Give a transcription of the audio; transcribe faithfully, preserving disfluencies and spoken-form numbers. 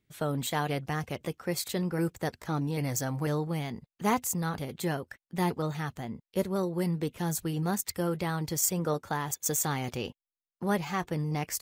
Phone shouted back at the Christian group that communism will win. That's not a joke. That will happen. It will win because we must go down to single-class society. What happened next?